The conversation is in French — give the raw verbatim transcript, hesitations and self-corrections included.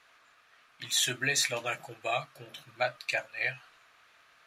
Il se blesse lors d'un combat contre Matt Garner.